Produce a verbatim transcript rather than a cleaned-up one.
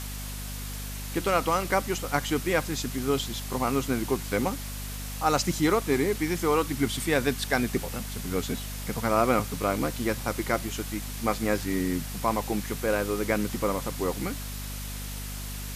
Και τώρα το αν κάποιος αξιοποιεί αυτές τις επιδόσεις προφανώς είναι δικό του θέμα, αλλά στη χειρότερη, επειδή θεωρώ ότι η πλειοψηφία δεν τις κάνει τίποτα τις επιδόσεις, και το καταλαβαίνω αυτό το πράγμα, και γιατί θα πει κάποιος ότι μας νοιάζει που πάμε ακόμη πιο πέρα εδώ, δεν κάνουμε τίποτα με αυτά που έχουμε.